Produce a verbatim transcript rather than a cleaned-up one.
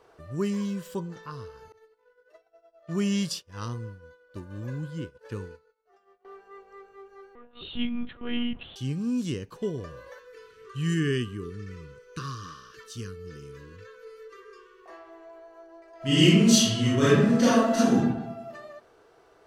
微风岸，危樯独夜舟。轻吹平野阔，月涌大江流。名启文章著，